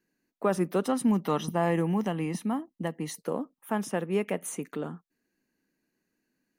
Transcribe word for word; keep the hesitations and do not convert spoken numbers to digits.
Quasi tots els motors d'aeromodelisme de pistó fan servir aquest cicle.